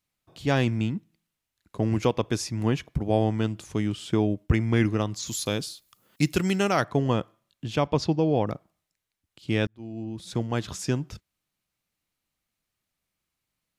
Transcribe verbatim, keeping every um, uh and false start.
que há em mim, com o J P Simões, que provavelmente foi o seu primeiro grande sucesso, e terminará com a Já Passou da Hora, que é do seu mais recente